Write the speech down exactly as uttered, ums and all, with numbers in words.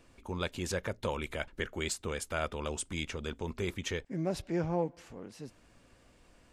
con la Chiesa cattolica. Per questo è stato l'auspicio del pontefice.